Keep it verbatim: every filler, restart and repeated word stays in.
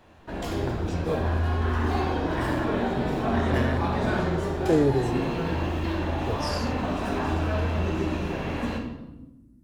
Pero, pues,